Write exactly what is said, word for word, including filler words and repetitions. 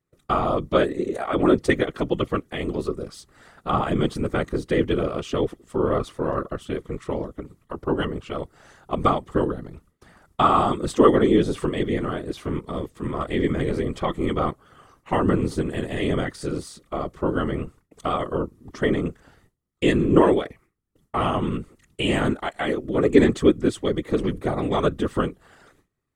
Uh, but I want to take a couple different angles of this. Uh, I mentioned the fact because Dave did a, a show for us for our, our State of Control, our, our programming show about programming. Um, the story we're going to use is from A V N, right? It's from uh, from uh, A V Magazine, talking about Harman's and, and A M X's uh, programming uh, or training in Norway. Um, and I, I want to get into it this way because we've got a lot of different